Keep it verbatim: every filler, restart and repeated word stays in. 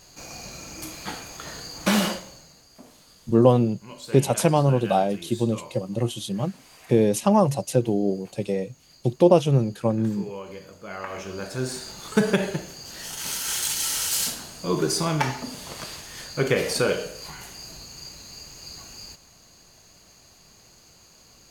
물론 그 자체만으로도 나의 기분을 좋게 만들어주지만 그 상황 자체도 되게 북돋아주는 그런. Oh, but Simon. Okay, so